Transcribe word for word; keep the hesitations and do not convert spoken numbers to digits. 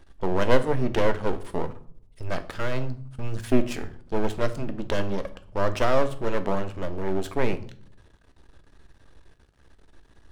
But whatever he dared hope for, in that kind from the future, there was nothing to be done yet, while Giles Winterbourne's memory was green.